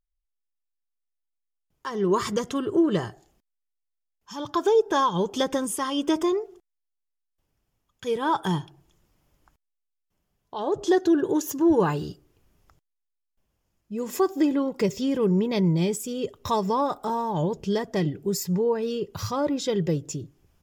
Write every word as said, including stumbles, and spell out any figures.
الوحدة الأولى: هل قضيت عطلة سعيدة؟ قراءة. عطلة الأسبوع. يفضل كثير من الناس قضاء عطلة الأسبوع خارج البيت،